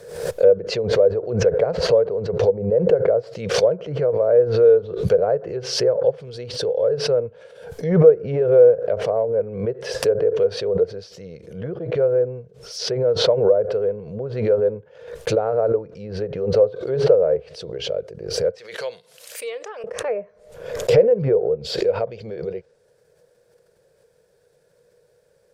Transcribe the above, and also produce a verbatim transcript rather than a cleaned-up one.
äh, beziehungsweise unser Gast heute, unser prominenter Gast, die freundlicherweise bereit ist, sehr offen sich zu äußern über ihre Erfahrungen mit der Depression. Das ist die Lyrikerin, Singer, Songwriterin, Musikerin Clara Luise, die uns aus Österreich zugeschaltet ist. Herzlich willkommen. Vielen Dank. Hi. Kennen wir uns, habe ich mir überlegt.